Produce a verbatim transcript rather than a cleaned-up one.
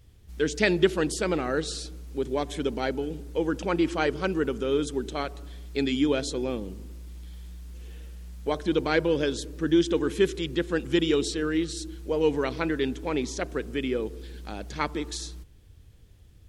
There's ten different seminars with Walk Through the Bible. Over twenty-five hundred of those were taught in the U S alone. Walk Through the Bible has produced over fifty different video series, well over one hundred twenty separate video uh, topics.